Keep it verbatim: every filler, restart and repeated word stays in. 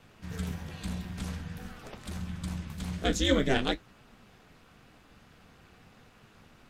It's you again. I...